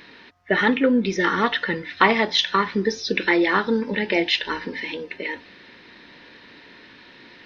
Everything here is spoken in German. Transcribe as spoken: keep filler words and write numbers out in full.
Für Handlungen dieser Art können Freiheitsstrafen bis zu drei Jahren oder Geldstrafen verhängt werden.